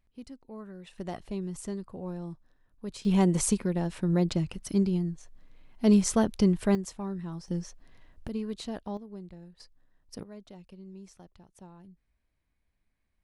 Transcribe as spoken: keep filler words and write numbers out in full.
He took orders for that famous Seneca oil, which he had the secret of from Red Jacket's Indians, and he slept in friends' farmhouses, but he would shut all the windows, so Red Jacket and me slept outside.